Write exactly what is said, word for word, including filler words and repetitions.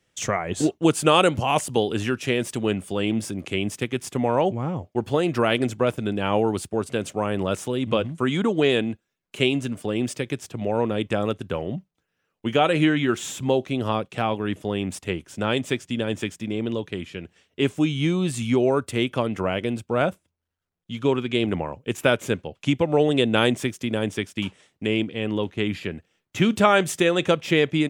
tries. W- what's not impossible is your chance to win Flames and Canes tickets tomorrow. Wow. We're playing Dragon's Breath in an hour with Sportsnet's Ryan Leslie, but mm-hmm. for you to win Canes and Flames tickets tomorrow night down at the Dome, we got to hear your smoking hot Calgary Flames takes. nine sixty, nine sixty, name and location. If we use your take on Dragon's Breath, you go to the game tomorrow. It's that simple. Keep them rolling at nine sixty, nine sixty, name and location. Two-time Stanley Cup champion